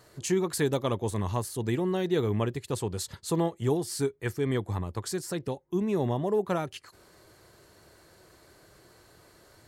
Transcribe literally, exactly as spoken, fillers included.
中学生だからこその発想でいろんなアイデアが生まれてきたそうです。その様子 エフエム 横浜特設サイト海を守ろうから聞く。